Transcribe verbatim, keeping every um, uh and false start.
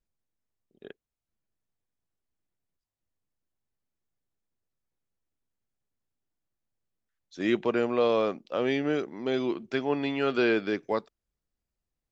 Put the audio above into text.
Sí, por ejemplo, a mí me, me gu- tengo un niño de, de cuatro